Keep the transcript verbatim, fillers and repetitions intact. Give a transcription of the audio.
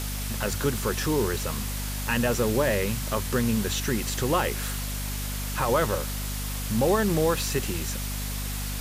as good for tourism and as a way of bringing the streets to life. However, more and more cities